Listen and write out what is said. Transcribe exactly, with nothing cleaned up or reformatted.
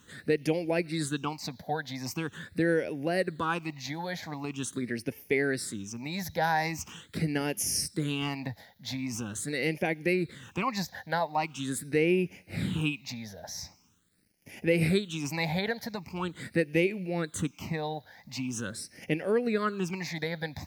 that don't like Jesus, that don't support Jesus. They're, they're led by the Jewish religious leaders, the Pharisees. And these guys cannot stand Jesus. And in fact, they, they don't just not like Jesus, they hate Jesus. They hate Jesus, and they hate him to the point that they want to kill Jesus. And early on in his ministry, they have been